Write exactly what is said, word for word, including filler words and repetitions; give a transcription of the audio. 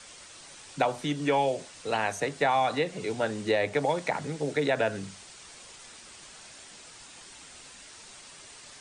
đầu phim vô là sẽ cho giới thiệu mình về cái bối cảnh của một cái gia đình.